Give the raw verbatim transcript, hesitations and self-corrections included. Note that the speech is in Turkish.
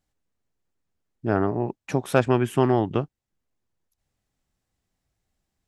Yani o çok saçma bir son oldu.